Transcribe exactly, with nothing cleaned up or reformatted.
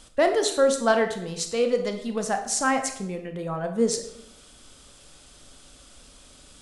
Benda's first letter to me stated that he was at the science community on a visit.